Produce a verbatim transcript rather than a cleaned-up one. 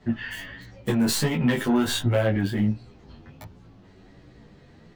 in the Saint Nicholas magazine.